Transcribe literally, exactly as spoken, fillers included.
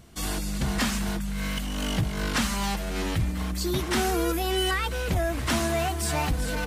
Keep moving like a bullet train.